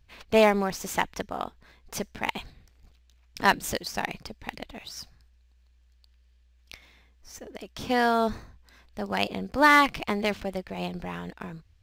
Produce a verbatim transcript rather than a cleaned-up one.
they are more susceptible to prey. I'm so sorry, to predators. So they kill the white and black, and therefore the gray and brown are